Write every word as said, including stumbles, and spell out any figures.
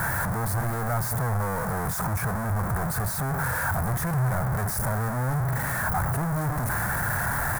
dozrieva z toho skúšobného procesu a večer hrá predstavenie a keď je